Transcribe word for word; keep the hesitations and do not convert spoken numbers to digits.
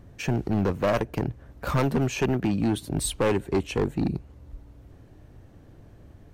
In the Vatican, condoms shouldn't be used in spite of H I V.